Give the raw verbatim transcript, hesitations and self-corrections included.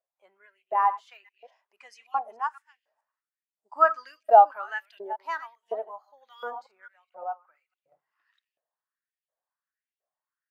in really bad shape, because you want enough good loop Velcro left on your panel that it will hold on to your Velcro upgrade.